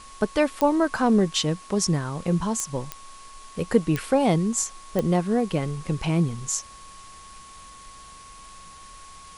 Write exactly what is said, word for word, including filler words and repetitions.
But their former comradeship was now impossible. They could be friends, but never again companions.